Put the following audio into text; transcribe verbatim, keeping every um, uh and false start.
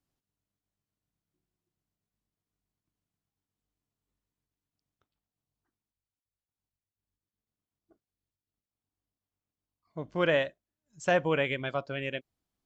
Oppure, sai pure che mi hai fatto venire